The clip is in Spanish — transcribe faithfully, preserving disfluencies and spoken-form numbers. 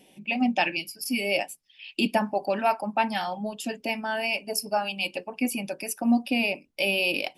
implementar bien sus ideas. Y tampoco lo ha acompañado mucho el tema de, de su gabinete, porque siento que es como que eh,